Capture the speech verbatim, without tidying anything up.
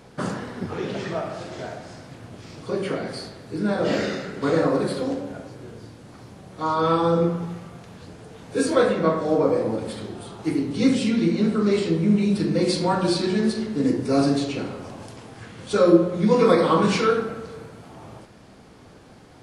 What do you think about ClickTracks? ClickTracks. Isn't that a web analytics tool? Um, this is what I think about all web analytics tools. If it gives you the information you need to make smart decisions, then it does its job. So you look at like Omniture.